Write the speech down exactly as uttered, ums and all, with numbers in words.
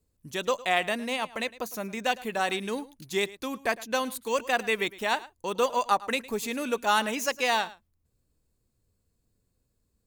ਜਦੋਂ ਐਡਨ ਨੇ ਆਪਣੇ ਪਸੰਦੀਦਾ ਖਿਡਾਰੀ ਨੂੰ ਜੇਤੂ ਟੱਚਡਾਊਨ ਸਕੋਰ ਕਰਦੇ ਵੇਖਿਆ ਉਦੋਂ ਉਹ ਆਪਣੀ ਖੁਸ਼ੀ ਨੂੰ ਲੁਕਾ ਨਹੀਂ ਸਕਿਆ।